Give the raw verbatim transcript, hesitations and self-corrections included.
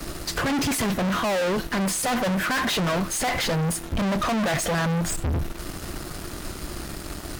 twenty-seven whole and seven fractional sections in the Congress lands.